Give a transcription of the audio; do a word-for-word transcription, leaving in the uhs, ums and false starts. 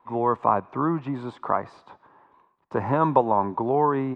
glorified through Jesus Christ. To him belong glory